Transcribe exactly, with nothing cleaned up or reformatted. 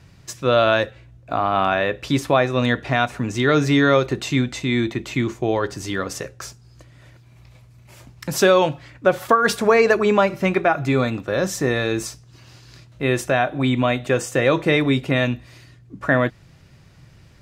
It's the uh, piecewise linear path from zero, zero to two, two to two, four to zero, six. So the first way that we might think about doing this is, is that we might just say, okay, we can parameterize